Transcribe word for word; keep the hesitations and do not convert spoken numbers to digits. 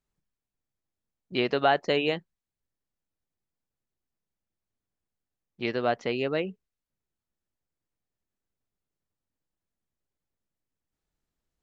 ये तो बात सही है। ये तो बात सही है भाई।